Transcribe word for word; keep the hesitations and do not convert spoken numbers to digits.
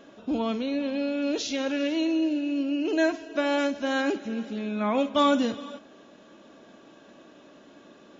وَمِن شَرِّ النَّفَّاثَاتِ فِي الْعُقَدِ